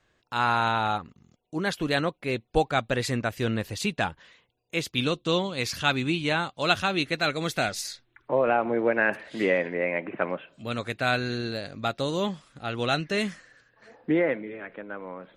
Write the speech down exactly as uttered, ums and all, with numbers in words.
a un asturiano que poca presentación necesita. Es piloto, es Javi Villa. Hola Javi, ¿qué tal? ¿Cómo estás? Hola, muy buenas. Bien, bien, aquí estamos. Bueno, ¿qué tal va todo al volante? Bien, bien, aquí andamos